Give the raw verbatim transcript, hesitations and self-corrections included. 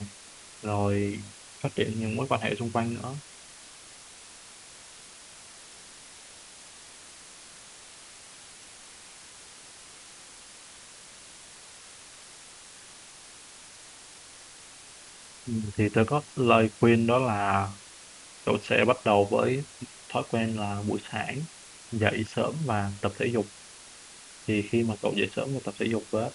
rồi phát triển những mối quan hệ xung quanh nữa. Ừ, thì tôi có lời khuyên đó là tôi sẽ bắt đầu với thói quen là buổi sáng dậy sớm và tập thể dục. Thì khi mà cậu dậy sớm và tập thể dục á